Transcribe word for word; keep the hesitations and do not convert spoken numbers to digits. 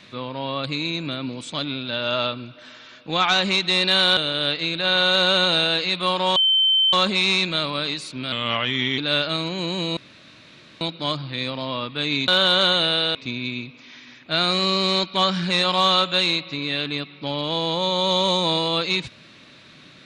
إبراهيم مصلى وعهدنا إلى إبراهيم وإسماعيل أن طهر بيتي أن طهر بيتي للطائف